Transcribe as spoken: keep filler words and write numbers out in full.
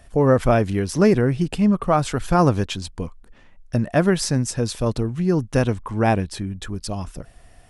Four or five years later, he came across Rafalovich's book, and ever since has felt a real debt of gratitude to its author.